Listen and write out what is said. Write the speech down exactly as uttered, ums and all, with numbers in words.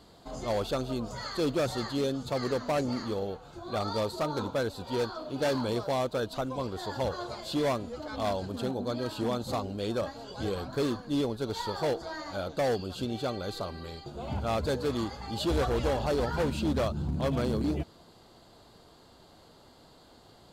那我相信这一段时间差不多办有两个、三个礼拜的时间，应该梅花在绽放的时候，希望啊，我们全国观众喜欢赏梅的，也可以利用这个时候，呃，到我们新林乡来赏梅。啊，在这里一系列活动，还有后续的，我们有应。